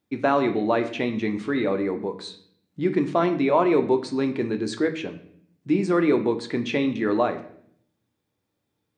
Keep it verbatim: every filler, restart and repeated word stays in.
Valuable life-changing free audiobooks. You can find the audiobooks link in the description. These audiobooks can change your life.